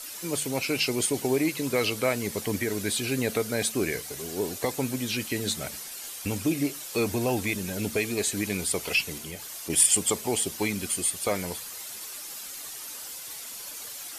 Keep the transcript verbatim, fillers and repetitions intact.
Помимо сумасшедшего высокого рейтинга, ожиданий, потом первые достижения – это одна история. Как он будет жить, я не знаю. Но были, была уверенность, ну, появилась уверенность в завтрашнем дне. То есть соцопросы по индексу социального